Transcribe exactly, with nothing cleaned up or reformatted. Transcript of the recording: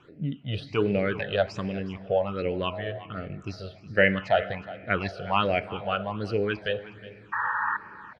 you still know that you have someone in your corner that will love you. Um, this is very much, I think, at least in my life, what my mum has always been.